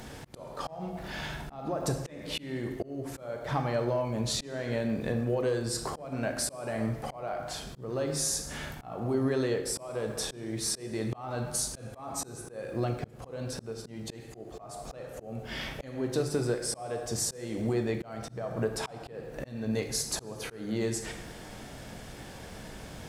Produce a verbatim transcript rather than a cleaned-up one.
dot com. I'd like to thank you all for coming along and sharing in, in what is quite an exciting product release. Uh, we're really excited to see the advantage, advances that Link have put into this new G four Plus platform, and we're just as excited to see where they're going to be able to take it in the next two or three years.